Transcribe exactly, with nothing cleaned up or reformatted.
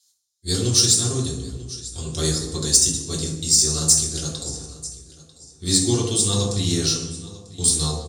Вернувшись на родину, он поехал погостить в один из зеландских городков. Весь город узнал о приезжем, узнал,